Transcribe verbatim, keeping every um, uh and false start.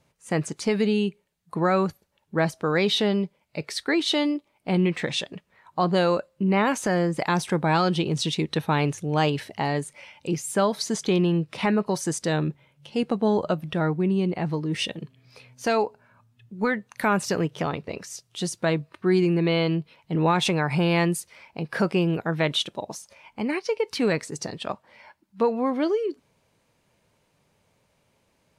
sensitivity, growth, respiration, excretion, and nutrition. Although NASA's Astrobiology Institute defines life as a self-sustaining chemical system capable of Darwinian evolution. So we're constantly killing things just by breathing them in and washing our hands and cooking our vegetables. And not to get too existential, but we're really